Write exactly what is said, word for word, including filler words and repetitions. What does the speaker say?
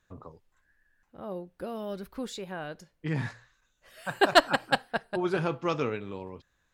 uncle. Oh, God, of course she had. Yeah. Or was it her brother-in-law? Or